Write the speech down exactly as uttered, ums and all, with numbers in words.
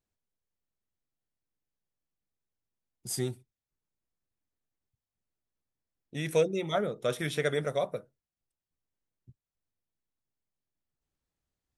Sim. E falando em Neymar, meu, tu acha que ele chega bem pra Copa?